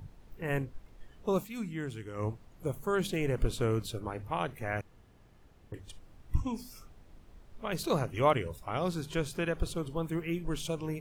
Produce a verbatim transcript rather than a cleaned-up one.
And, well, a few years ago, the first eight episodes of my podcast, poof. Well, I still have the audio files, it's just that episodes one through eight were suddenly